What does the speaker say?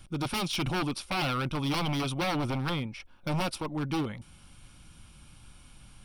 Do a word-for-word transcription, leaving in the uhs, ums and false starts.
The defense should hold its fire until the enemy is well within range, and that's what we're doing.